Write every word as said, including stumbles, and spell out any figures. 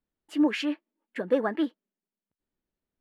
金牧师，准备完毕。